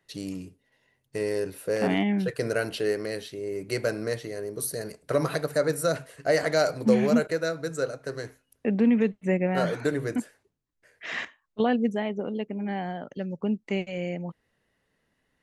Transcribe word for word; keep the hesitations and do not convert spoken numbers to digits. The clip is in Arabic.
ماشي. إيه تمام. الفراخ رانش ماشي، جبن ماشي، يعني بص يعني طالما حاجه فيها بيتزا اي حاجه مدوره كده بيتزا لا تمام. ادوني بيتزا يا اه جماعة. ادوني بيتزا. والله البيتزا، عايزة اقول لك ان انا لما كنت